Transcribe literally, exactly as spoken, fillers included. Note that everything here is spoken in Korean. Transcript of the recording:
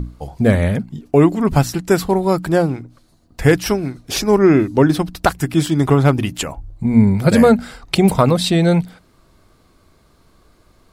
네. 얼굴을 봤을 때 서로가 그냥 대충 신호를 멀리서부터 딱 느낄 수 있는 그런 사람들이 있죠. 음, 하지만 네. 김관호 씨는